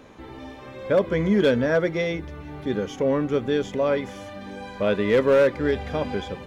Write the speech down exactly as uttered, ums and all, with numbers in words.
helping you to navigate through the storms of this life by the ever-accurate compass of